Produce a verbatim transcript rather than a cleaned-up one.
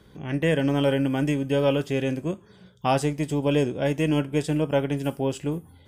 అంటే రెండు వందల రెండు మంది ఉద్యోగాల్లో చేరేందుకు ఆసక్తి చూపలేదు. అయితే నోటిఫికేషన్లో ప్రకటించిన పోస్టులు